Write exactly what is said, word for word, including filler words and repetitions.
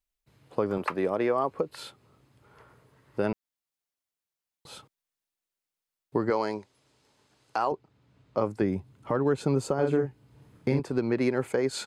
Plug them to the audio outputs. Then we're going out of the hardware synthesizer into the MIDI interface